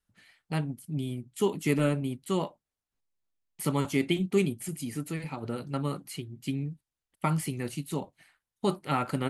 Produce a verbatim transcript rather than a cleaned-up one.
那你做觉得你做怎么决定对你自己是最好的，那么请尽放心的去做，或啊、可能